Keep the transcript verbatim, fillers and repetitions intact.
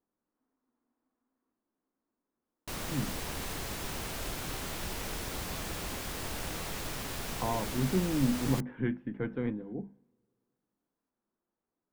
음. 아, 무슨 음악 들을지 결정했냐고?